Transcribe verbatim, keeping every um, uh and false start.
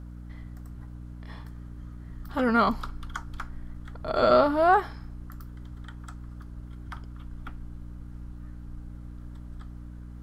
I don't know. Uh-huh.